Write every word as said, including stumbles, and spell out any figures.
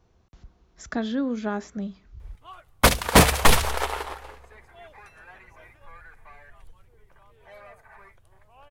скажи ужасный